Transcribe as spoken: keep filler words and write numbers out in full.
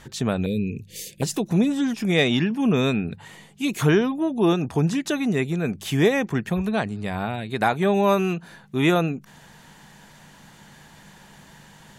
그렇지만은 아직도 국민들 중에 일부는 이게 결국은 본질적인 얘기는 기회 불평등 아니냐. 이게 나경원 의원